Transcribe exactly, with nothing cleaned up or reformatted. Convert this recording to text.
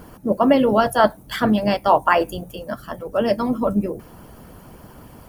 หนูก็ไม่รู้ว่าจะทำยังไงต่อไปจริง ๆ อะค่ะ หนูก็เลยต้องทนอยู่